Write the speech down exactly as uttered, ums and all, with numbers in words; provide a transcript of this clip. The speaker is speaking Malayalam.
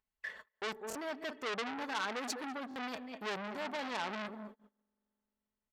ഒച്ചിനെയൊക്കെ തൊടുന്നത് ആലോചിക്കുമ്പോൾ തന്നെ എന്തോ പോലെ ആവുന്നു.